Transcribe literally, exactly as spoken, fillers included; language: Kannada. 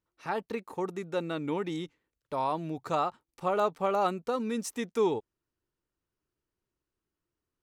ಹ್ಯಾಟ್ರಿಕ್ ಹೊಡ್ದಿದ್ದನ್ನ ನೋಡಿ ಟಾಮ್ ಮುಖ ಫಳಫಳ ಅಂತ ಮಿಂಚ್ತಿತ್ತು.